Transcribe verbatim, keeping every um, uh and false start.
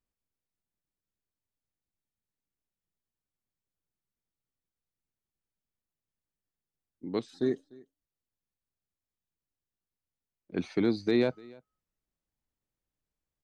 بصي، الفلوس ديت